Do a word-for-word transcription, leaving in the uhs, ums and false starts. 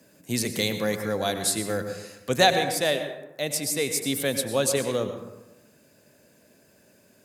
He's a game breaker, a wide receiver. But that being said, N C State's defense was able to